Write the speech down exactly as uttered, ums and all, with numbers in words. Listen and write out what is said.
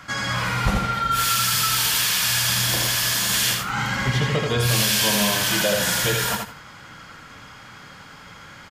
We should put this one in for more, see that fit.